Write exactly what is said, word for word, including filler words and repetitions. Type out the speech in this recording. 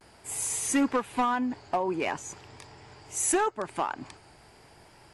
Super fun? Oh yes. Super fun!